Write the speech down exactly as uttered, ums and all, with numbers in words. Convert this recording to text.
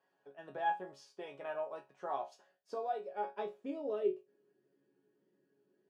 and the bathrooms stink, and I don't like the troughs. So, like, I, I feel like